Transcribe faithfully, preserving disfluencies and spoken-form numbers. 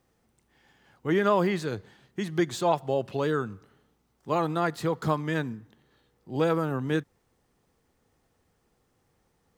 Well, you know, he's a he's a big softball player, and a lot of nights he'll come in eleven or mid